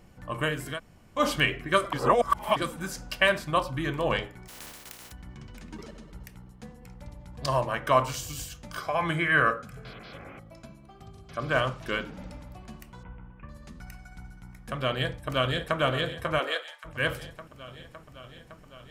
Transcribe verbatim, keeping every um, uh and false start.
Oh great, this guy push me because because this can't not be annoying. Oh my god, just, just come here. Come down, good. Come down here, come down here, come down here, come down here, lift.